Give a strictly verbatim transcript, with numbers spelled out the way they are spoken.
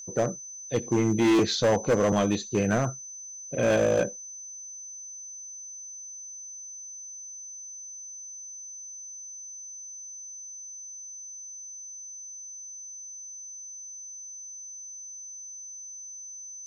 e quindi so che avrò mal di schiena. Eh,